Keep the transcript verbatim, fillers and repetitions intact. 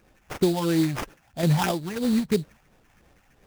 stories and how really you could